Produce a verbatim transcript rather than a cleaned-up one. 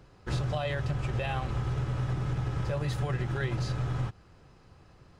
Supply air temperature down to at least forty degrees.